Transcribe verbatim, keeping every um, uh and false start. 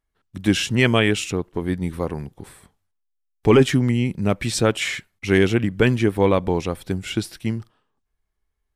gdyż nie ma jeszcze odpowiednich warunków. Polecił mi napisać, że jeżeli będzie wola Boża w tym wszystkim,